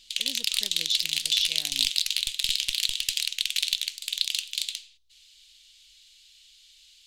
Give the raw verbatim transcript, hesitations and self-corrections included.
It is a privilege to have a share in it.